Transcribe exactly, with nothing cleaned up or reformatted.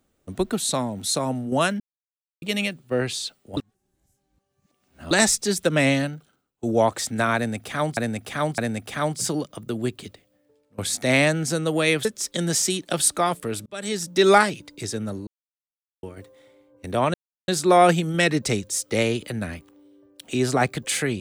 The book of Psalms, Psalm one, beginning at verse one. Blessed is the man who walks not in the counsel, in the counsel, in the counsel of the wicked, nor stands in the way of sits in the seat of scoffers, but his delight is in the Lord, and on his law he meditates day and night. He is like a tree